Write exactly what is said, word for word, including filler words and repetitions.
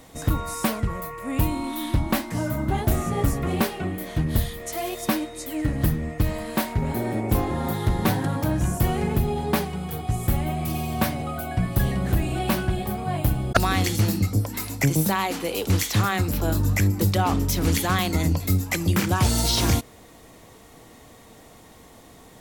Decide that it was time for the dark to resign and a new light to shine.